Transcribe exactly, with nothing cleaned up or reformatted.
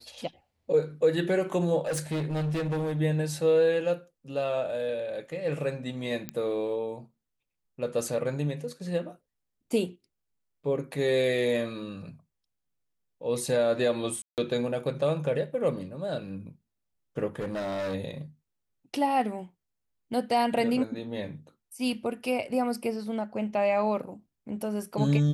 Ya. O- Oye, pero como es que no entiendo muy bien eso de la, la eh, ¿qué? El rendimiento, la tasa de rendimiento, ¿es que se llama? Sí, Porque, mm, o sea, digamos, yo tengo una cuenta bancaria, pero a mí no me dan, creo que nada de, claro, no te dan de rendimiento. rendimiento. Sí, porque digamos que eso es una cuenta de ahorro. Entonces, como que